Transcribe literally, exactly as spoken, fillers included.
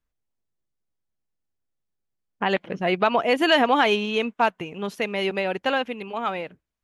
Vale, pues ahí vamos. Ese lo dejamos ahí empate. No sé, medio, medio. Ahorita lo definimos a ver.